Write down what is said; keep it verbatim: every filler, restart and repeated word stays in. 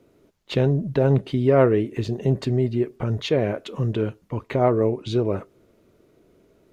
Chandankiyari is an intermediate panchayat under Bokaro Zilla.